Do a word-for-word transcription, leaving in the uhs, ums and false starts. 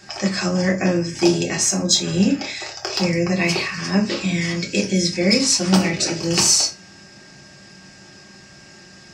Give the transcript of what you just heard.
the color of the S L G here that I have, and it is very similar to this